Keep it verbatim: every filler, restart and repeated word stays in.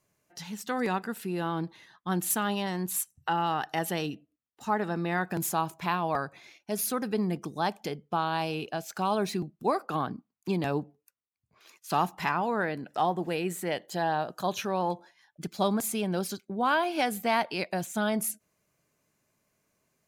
historiography on on science uh, as a part of American soft power has sort of been neglected by uh, scholars who work on, you know, soft power and all the ways that uh, cultural diplomacy and those. Why has that uh, science